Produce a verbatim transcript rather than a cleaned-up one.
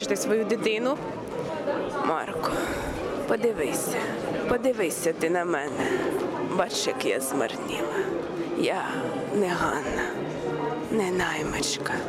Ти свою дитину, Марко, подивися, подивися ти на мене. Бач, як я змарніла. Я не Ганна, не наймичка.